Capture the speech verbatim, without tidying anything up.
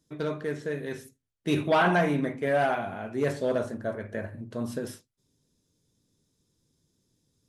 creo que es, es Tijuana y me queda diez horas en carretera. Entonces,